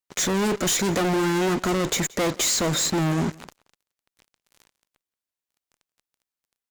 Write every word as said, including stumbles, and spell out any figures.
Пацаны пошли домой, она, короче, в пять часов снова.